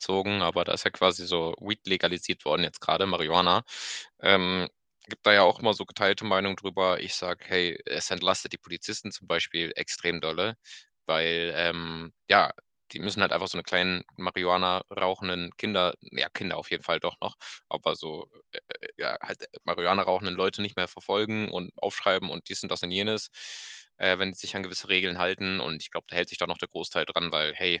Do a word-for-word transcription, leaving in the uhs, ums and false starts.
gezogen, aber da ist ja quasi so Weed legalisiert worden jetzt gerade, Marihuana. Ähm, gibt da ja auch immer so geteilte Meinung drüber. Ich sage, hey, es entlastet die Polizisten zum Beispiel extrem dolle, weil, ähm, ja, die müssen halt einfach so eine kleinen Marihuana rauchenden Kinder, ja, Kinder auf jeden Fall doch noch, aber so, äh, ja, halt Marihuana rauchenden Leute nicht mehr verfolgen und aufschreiben und dies und das und jenes, äh, wenn die sich an gewisse Regeln halten. Und ich glaube, da hält sich doch noch der Großteil dran, weil, hey,